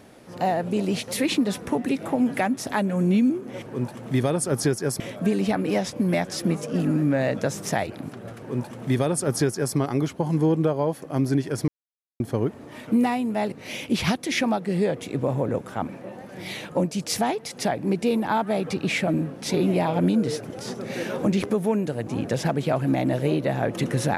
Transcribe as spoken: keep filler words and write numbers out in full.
Äh, will ich zwischen das Publikum ganz anonym. Und wie war das, als Sie das erste Mal? Will ich am ersten März mit ihm äh, das zeigen. Und wie war das, als Sie das erste Mal angesprochen wurden darauf? Haben Sie nicht erst mal verrückt? Nein, weil ich hatte schon mal gehört über Hologramm. Und die Zweitzeugen, mit denen arbeite ich schon zehn Jahre mindestens. Und ich bewundere die, das habe ich auch in meiner Rede heute gesagt.